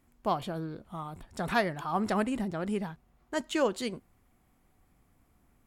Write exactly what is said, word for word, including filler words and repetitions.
不好笑是不是啊？讲太远了。好，我们讲回第一堂，讲回第一堂。那究竟